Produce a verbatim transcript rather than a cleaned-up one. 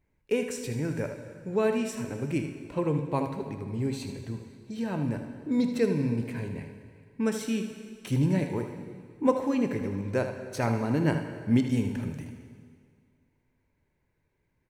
X ꯆꯦꯅꯦꯜꯗ ꯋꯥꯔꯤ ꯁꯥꯅꯕꯒꯤ ꯊꯧꯔꯝ ꯄꯥꯡꯊꯣꯛꯂꯤꯕ ꯃꯤꯑꯣꯏꯁꯤꯡ ꯑꯗꯨ ꯌꯥꯝꯅ ꯃꯤꯆꯪ ꯃꯤꯈꯥꯏ ꯅꯥꯏ꯫ ꯃꯁꯤ ꯀꯤꯅꯤꯡꯉꯥꯏ ꯑꯣꯏ꯫ ꯃꯈꯣꯏꯅ ꯀꯩꯗꯧꯅꯨꯡꯗ ꯆꯥꯡ ꯃꯥꯟꯅꯅ ꯃꯤꯠꯌꯦꯡ ꯊꯝꯗꯦ꯫